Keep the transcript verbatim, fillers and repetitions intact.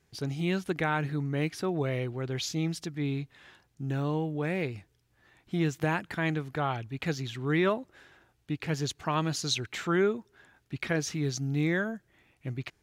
And he is the God who makes a way where there seems to be no way. He is that kind of God because he's real, because his promises are true, because he is near, and because